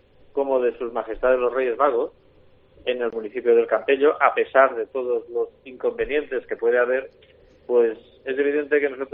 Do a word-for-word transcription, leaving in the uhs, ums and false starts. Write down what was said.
como de sus majestades los Reyes Magos en el municipio del Campello, a pesar de todos los inconvenientes que puede haber, pues es evidente que nosotros